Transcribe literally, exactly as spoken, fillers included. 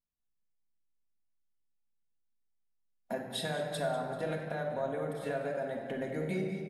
अच्छा अच्छा, मुझे लगता है बॉलीवुड से ज्यादा कनेक्टेड है, क्योंकि